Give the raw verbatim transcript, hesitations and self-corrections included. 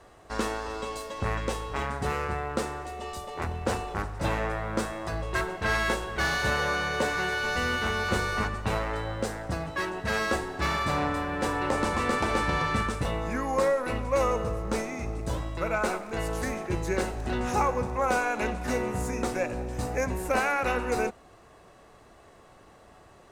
Inside I really